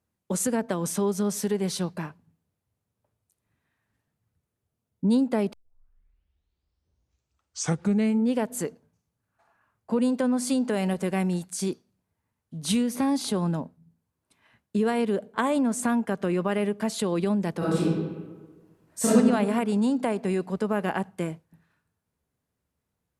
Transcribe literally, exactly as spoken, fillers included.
お姿を想像するでしょうか。忍耐。昨年にがつ、コリントの信徒への手紙いち、じゅうさん章のいわゆる愛の賛歌と呼ばれる箇所を読んだとき、そこにはやはり忍耐という言葉があって、